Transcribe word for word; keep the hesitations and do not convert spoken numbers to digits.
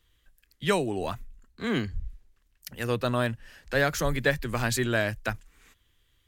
joulua. Mm. Ja tota noin, tämä jakso onkin tehty vähän silleen, että